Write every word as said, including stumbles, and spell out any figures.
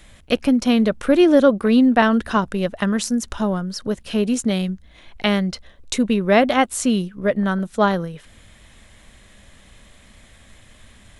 It contained a pretty little green-bound copy of Emerson's poems with Katie's name and "To be read at sea" written on the flyleaf.